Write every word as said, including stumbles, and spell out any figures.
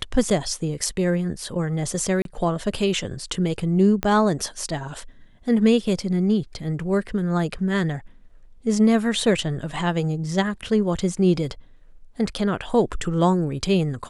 possess the experience or necessary qualifications to make a new balance staff and make it in a neat and workmanlike manner, is never certain of having exactly what is needed, and cannot hope to long retain the